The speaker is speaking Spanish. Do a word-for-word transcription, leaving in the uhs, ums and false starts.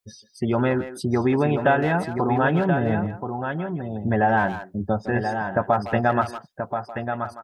Si yo me, si yo vivo en Italia por un año, me, por un año me, me la dan. Entonces, capaz tenga más, capaz tenga más